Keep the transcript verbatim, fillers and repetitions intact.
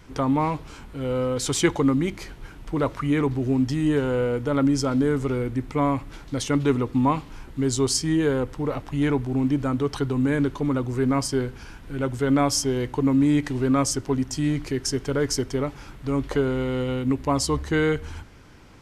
notamment euh, socio-économiques, pour appuyer le Burundi euh, dans la mise en œuvre du plan national de développement, mais aussi euh, pour appuyer le Burundi dans d'autres domaines comme la gouvernance, la gouvernance économique, la gouvernance politique, et cetera, et cetera. Donc euh, nous pensons que